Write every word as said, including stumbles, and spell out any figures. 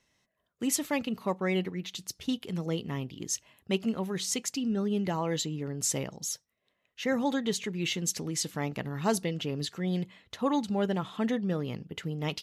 Lisa Frank Incorporated reached its peak in the late nineties, making over sixty million dollars a year in sales. Shareholder distributions to Lisa Frank and her husband, James Green, totaled more than one hundred million dollars between nineteen